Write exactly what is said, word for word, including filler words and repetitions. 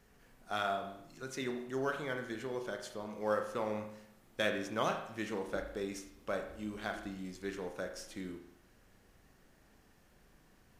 Um, let's say you're, you're working on a visual effects film or a film that is not visual effect based, but you have to use visual effects to